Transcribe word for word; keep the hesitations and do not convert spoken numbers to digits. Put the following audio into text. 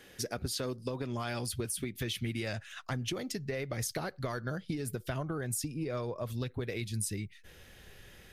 Episode, Logan Lyles with Sweetfish Media. I'm joined today by Scott Gardner. He is the founder and C E O of Liquid Agency.